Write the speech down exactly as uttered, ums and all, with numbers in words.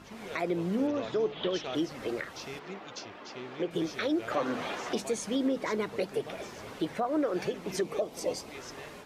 einem nur so durch die Finger. Mit dem Einkommen ist es wie mit einer Bettdecke, die vorne und hinten zu kurz ist.